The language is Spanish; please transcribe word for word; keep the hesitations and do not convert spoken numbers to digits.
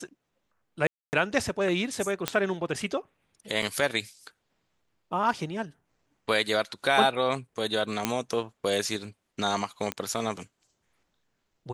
la grande se puede ir, se puede cruzar en un botecito. En ferry. Ah, genial. Puedes llevar tu ¿Cuán- carro, puedes llevar una moto, puedes ir nada más como persona. Pues.